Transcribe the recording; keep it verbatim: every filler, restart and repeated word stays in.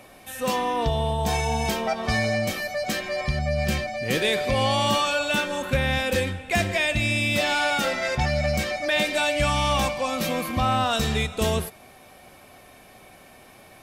Me dejó la mujer que quería, me engañó con sus malditos